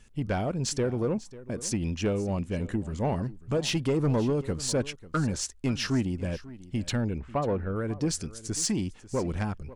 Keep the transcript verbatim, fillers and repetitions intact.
He bowed and stared a little at seeing Joe on Vancouver's arm, but she gave him a look of such earnest entreaty that he turned and followed her at a distance to see what would happen.